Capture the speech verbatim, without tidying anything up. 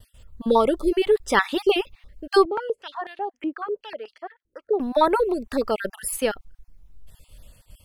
ମରୁଭୂମିରୁ ଚାହିଁଲେ ଦୁବାଇ ସହରର ଦିଗନ୍ତ ରେଖା ଏକ ମନୋମୁଗ୍ଧକର ଦୃଶ୍ୟ।